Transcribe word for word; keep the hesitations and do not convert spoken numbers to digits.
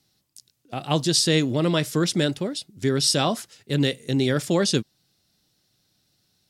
I'll just say one of my first mentors, Vera Self, in the in the Air Force.